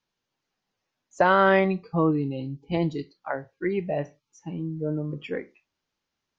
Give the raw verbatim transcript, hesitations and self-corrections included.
Sine, cosine, and tangent are three best trigonometric